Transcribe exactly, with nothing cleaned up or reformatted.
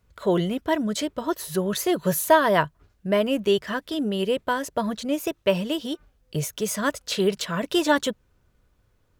खोलने पर मुझे बहुत जोर से गुस्सा आया। मैंने देखा कि मेरे पास पहुँचने से पहले ही इसके साथ छेड़छाड़ की जा चुकी।